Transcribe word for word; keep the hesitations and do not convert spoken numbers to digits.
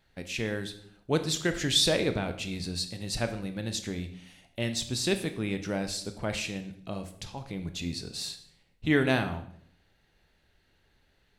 It shares what the scriptures say about Jesus and his heavenly ministry, and specifically address the question of talking with Jesus. Here now,